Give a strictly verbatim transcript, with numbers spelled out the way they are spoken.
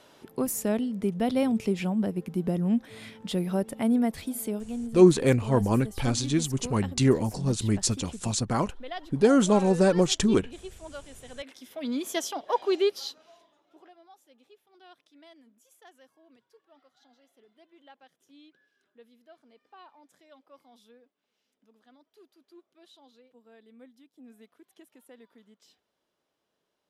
Au sol, des ballets entre les jambes avec des ballons. Joy Roth, animatrice et organisatrice. Those enharmonic passages which my dear uncle has made such a fuss about, there's not all that much to it. Gryffondor et Serdaigle qui font une initiation au Quidditch. Pour le moment, c'est Gryffondor qui mène dix à zéro, mais tout peut encore changer. C'est le début de la partie. Le Vif d'Or n'est pas entré encore en jeu. Donc vraiment, tout, tout, tout peut changer. Pour euh, les moldus qui nous écoutent, qu'est-ce que c'est le Quidditch ?